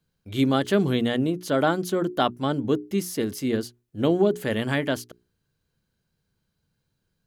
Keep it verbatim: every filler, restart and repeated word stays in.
गिमाच्या म्हयन्यांनी चडांत चड तापमान बत्तीस सेल्सियस, णव्वद फॅरेनहाइट आसता.